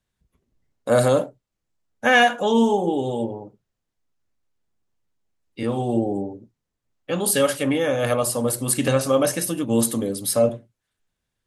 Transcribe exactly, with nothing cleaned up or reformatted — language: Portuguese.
Aham. É, o. Eu. Eu não sei, eu acho que a minha relação mais com música internacional é mais questão de gosto mesmo, sabe?